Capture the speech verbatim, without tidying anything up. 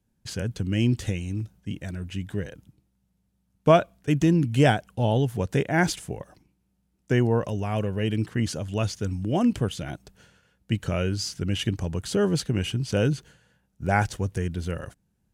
he said, to maintain the energy grid. But they didn't get all of what they asked for. They were allowed a rate increase of less than one percent because the Michigan Public Service Commission says that's what they deserve.